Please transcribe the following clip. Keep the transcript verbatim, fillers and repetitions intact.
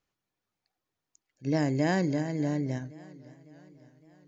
Ля-ля-ля-ля-ля.